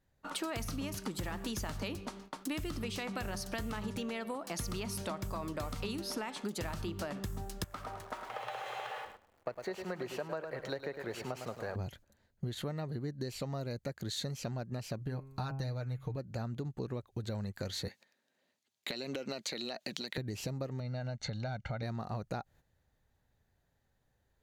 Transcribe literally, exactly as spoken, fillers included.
છો એસબીએસ ગુજરાતી સાથે વિવિધ વિષય પર રસપ્રદ માહિતી મેળવો SBS dot com dot AU slash Gujarati પર. પચીસમી ડિસેમ્બર એટલે કે ક્રિસમસનો તહેવાર. વિશ્વના વિવિધ દેશોમાં રહેતા ક્રિશ્ચિયન સમાજના સભ્યો આ તહેવારની ખૂબ જ ધામધૂમપૂર્વક ઉજવણી કરશે. કેલેન્ડરના છેલ્લા એટલે કે ડિસેમ્બર મહિનાના છેલ્લા અઠવાડિયામાં આવતા